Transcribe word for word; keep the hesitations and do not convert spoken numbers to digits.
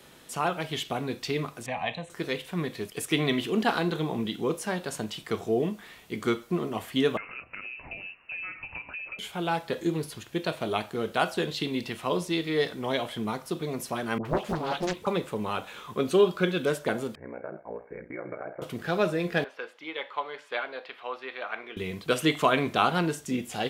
zahlreiche spannende Themen sehr altersgerecht vermittelt. Es ging nämlich unter anderem um die Urzeit, das antike Rom, Ägypten und noch viel weiter. Verlag, der übrigens zum Splitter Verlag gehört, dazu entschieden, die T V-Serie neu auf den Markt zu bringen, und zwar in einem hochformatigen Comic-Format. Und so könnte das ganze Thema dann aussehen. Wie man bereits auf dem Cover sehen kann, ist der Stil der Comics sehr an der T V-Serie angelehnt. Das liegt vor allen Dingen daran, dass die Zeichnung